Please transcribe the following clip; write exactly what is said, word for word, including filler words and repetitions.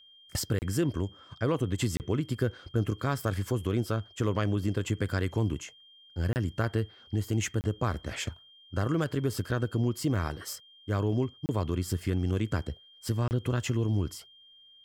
Spre exemplu, ai luat o decizie politică pentru că asta ar fi fost dorința celor mai mulți dintre cei pe care îi conduci. În realitate, nu este nici pe departe așa. Dar lumea trebuie să creadă că mulțimea a ales, iar omul nu va dori să fie în minoritate, se va alătura celor mulți.